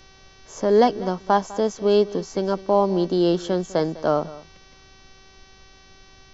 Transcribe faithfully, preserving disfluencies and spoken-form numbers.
select the fastest way to Singapore Mediation Centre